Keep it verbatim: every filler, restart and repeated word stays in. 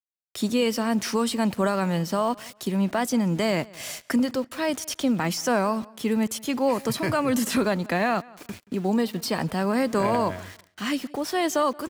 기계에서 한 두어 시간 돌아가면서 기름이 빠지는데 근데 또 프라이드 치킨 맛있어요. 기름에 튀기고 또 첨가물도 들어가니까요. 이 몸에 좋지 않다고 해도 네. 아 이게 고소해서 끝